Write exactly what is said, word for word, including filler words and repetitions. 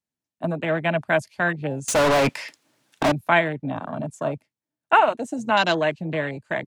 and that they were going to press charges. So, like, I'm fired now. And it's like, oh, this is not a legendary Craig